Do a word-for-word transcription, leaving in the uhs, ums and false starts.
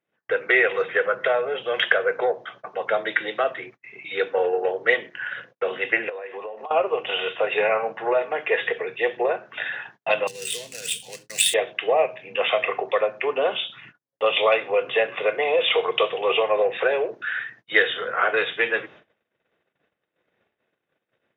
També les llevantades, doncs, cada cop, amb el canvi climàtic i amb l'augment del nivell de l'aigua del mar, doncs es està generant un problema que és que, per exemple, en les zones on no s'hi ha actuat i no s'han recuperat dunes, doncs l'aigua ens entra més, sobretot a la zona del Freu, i és, ara és ben evident